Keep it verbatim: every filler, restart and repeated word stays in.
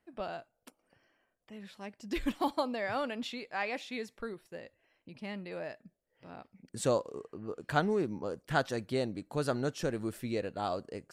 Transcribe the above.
but they just like to do it all on their own. And she, I guess she is proof that you can do it. But so can we touch again, because I'm not sure if we figured it out